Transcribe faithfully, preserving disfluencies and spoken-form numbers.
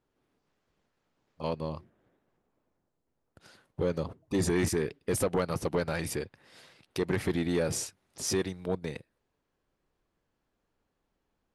No, no. Bueno, dice, dice, está buena, está buena, dice, ¿qué preferirías? ¿Ser inmune